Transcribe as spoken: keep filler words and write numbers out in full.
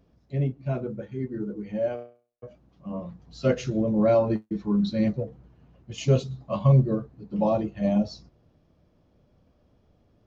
any kind of behavior that we have, uh, sexual immorality, for example. It's just a hunger that the body has.